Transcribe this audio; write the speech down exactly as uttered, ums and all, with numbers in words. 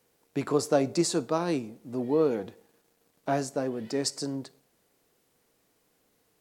because they disobey the word as they were destined